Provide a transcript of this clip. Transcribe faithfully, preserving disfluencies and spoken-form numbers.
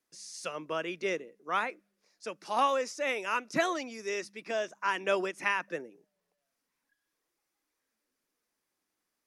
somebody did it, right? So Paul is saying, I'm telling you this because I know it's happening.